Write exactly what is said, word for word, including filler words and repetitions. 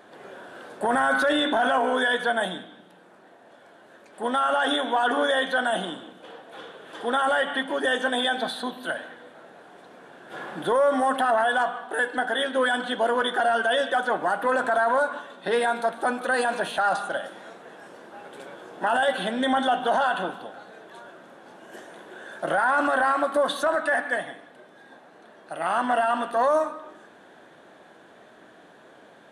कुणाचंही भलं होऊ द्यायचं नाही, कुणालाही वाढू द्यायचं नाही, कुणालाही टिकू द्यायचं नाही, यांचं सूत्र आहे. जो मोठा व्हायला प्रयत्न करेल, जो यांची बरोबरी करायला जाईल, त्याचं वाटोळं करावं, हे यांचं तंत्र, यांचं शास्त्र आहे. मला एक हिंदीमधला दोहा आठवतो, राम राम तो सब कहते हैं, राम राम तो